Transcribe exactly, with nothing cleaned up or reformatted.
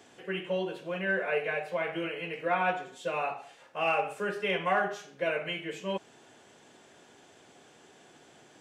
It's pretty cold this winter. I got, that's why I'm doing it in the garage. It's uh, uh, first day of March. We've got a major snow.